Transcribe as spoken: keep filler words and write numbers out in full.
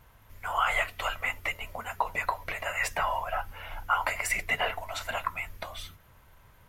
No hay actualmente ninguna copia completa de esta obra, aunque existen algunos fragmentos.